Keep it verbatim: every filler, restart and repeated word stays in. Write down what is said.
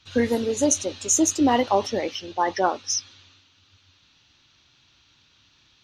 proven resistant to systematic alteration by drugs.